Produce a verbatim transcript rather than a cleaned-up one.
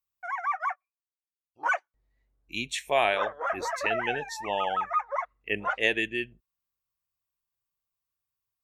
Each file is ten minutes long and edited